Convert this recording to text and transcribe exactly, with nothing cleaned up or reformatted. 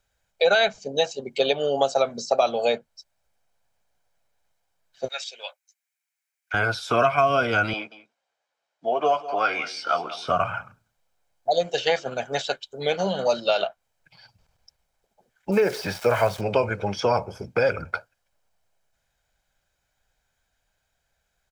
ايه رأيك في الناس اللي بيتكلموا مثلا بالسبع لغات في نفس الوقت؟ أنا الصراحة يعني موضوع كويس أوي الصراحة. هل انت شايف انك نفسك تكون منهم ولا لا؟ نفسي الصراحة، بس الموضوع بيكون صعب، خد بالك.